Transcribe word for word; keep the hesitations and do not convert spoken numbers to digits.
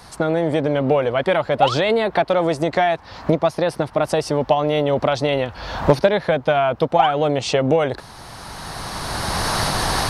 основными видами боли. Во-первых, это жжение, которое возникает непосредственно в процессе выполнения упражнения. Во-вторых, это тупая ломящая боль.